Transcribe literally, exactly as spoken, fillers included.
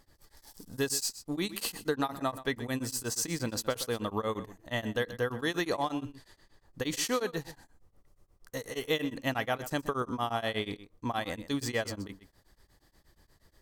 this week they're knocking off big wins this season, especially on the road, and they're they're really on. They should, and and I got to temper my my enthusiasm.